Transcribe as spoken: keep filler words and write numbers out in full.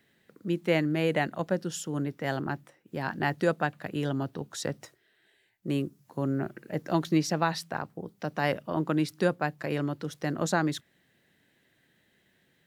miten meidän opetussuunnitelmat ja nämä työpaikkailmoitukset, niin kun, että onko niissä vastaavuutta tai onko niissä työpaikkailmoitusten osaamis